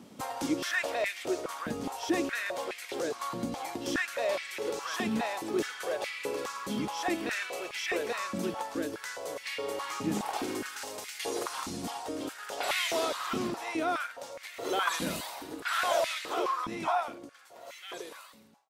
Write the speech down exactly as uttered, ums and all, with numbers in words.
You shake hands with the president. Shake hands with the president. You shake hands with the shake hands with the president. You shake hands with shake hands with the president. Power to the earth. Light it up. Power to the earth. Light it up.